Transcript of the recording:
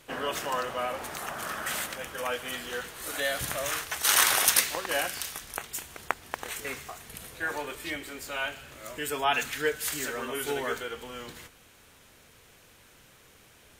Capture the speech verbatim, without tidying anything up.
Be real smart about it. Make your life easier. Or gas powered. Or gas. Okay. Careful of the fumes inside. Well, there's a lot of drips here on the floor. We're losing a good bit of bloom.